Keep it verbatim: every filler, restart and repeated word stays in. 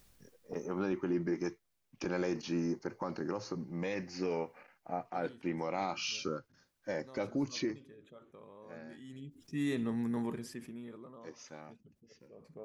è uno di quei libri che te ne leggi, per quanto è grosso, mezzo a- al Sì, primo rush. certo. Eh, No, ce ne sono alcuni Cacucci, che certo eh, inizi e non, non vorresti finirlo, no? Mi è esatto, esatto. successo tipo